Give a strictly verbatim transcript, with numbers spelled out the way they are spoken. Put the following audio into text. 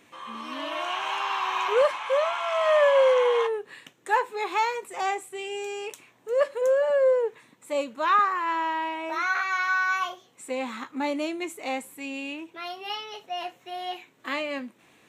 Woohoo! Clap your hands, Essie. Woohoo! Say bye. Bye. Say, my name is Essie. My name is Essie. I am